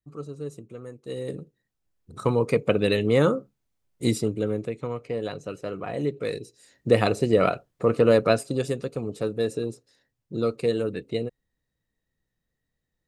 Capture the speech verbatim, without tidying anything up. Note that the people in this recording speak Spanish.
Un proceso de simplemente como que perder el miedo y simplemente como que lanzarse al baile y pues dejarse llevar. Porque lo que pasa es que yo siento que muchas veces lo que los detiene